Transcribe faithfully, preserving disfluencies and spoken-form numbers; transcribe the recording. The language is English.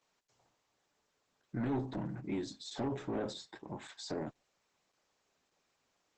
Milton is southwest of Saratoga.